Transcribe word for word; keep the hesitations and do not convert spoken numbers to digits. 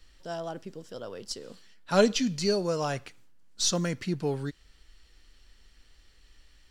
Uh, a lot of people feel that way too. How did you deal with like so many people re-